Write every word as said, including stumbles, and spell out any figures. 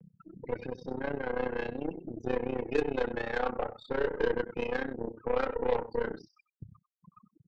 professionnels à Reveni, Derry Ville le meilleur boxeur européen de poids welters.